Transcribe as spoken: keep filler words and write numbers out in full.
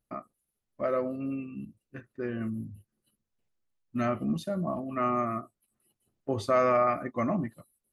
ah, para un, este, una, ¿cómo se llama? Una posada económica.